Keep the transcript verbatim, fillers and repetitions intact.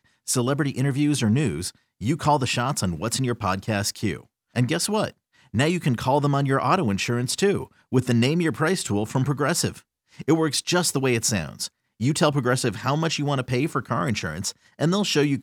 Celebrity interviews or news, you call the shots on what's in your podcast queue. And guess what? Now you can call them on your auto insurance too with the Name Your Price tool from Progressive. It works just the way it sounds. You tell Progressive how much you want to pay for car insurance, and they'll show you